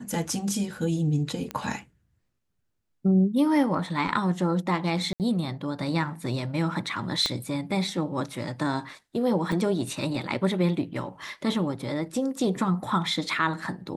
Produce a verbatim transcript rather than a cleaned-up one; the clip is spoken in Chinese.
在经济和移民这一块。嗯，因为我是来澳洲大概是一年多的样子，也没有很长的时间。但是我觉得，因为我很久以前也来过这边旅游，但是我觉得经济状况是差了很多。